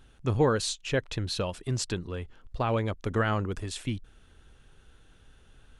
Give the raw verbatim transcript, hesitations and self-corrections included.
The horse checked himself instantly, plowing up the ground with his feet.